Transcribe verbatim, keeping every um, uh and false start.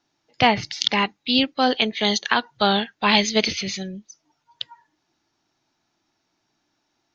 It attests that Birbal influenced Akbar by his witticisms.